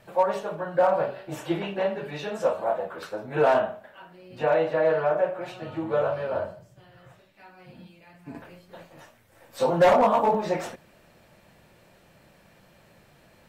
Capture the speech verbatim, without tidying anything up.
The forest of Vrindavan is giving them the visions of Radha Krishna, Milan. Jaya Jaya Radha Krishna Yugala Milan. So now Mahaprabhu is explaining.